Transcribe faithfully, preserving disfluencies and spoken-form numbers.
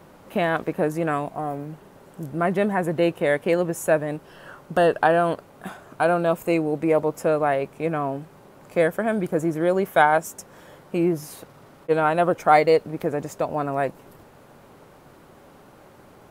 camp because, you know, um, my gym has a daycare. Caleb is seven, but I don't, I don't know if they will be able to, like, you know, care for him because he's really fast. He's, you know, I never tried it because I just don't want to, like,